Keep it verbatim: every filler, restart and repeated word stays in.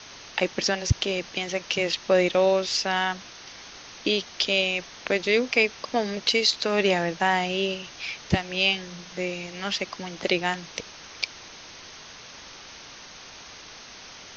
hay personas que piensan que es poderosa y que pues yo digo que hay como mucha historia, ¿verdad? Ahí también de, no sé, como intrigante.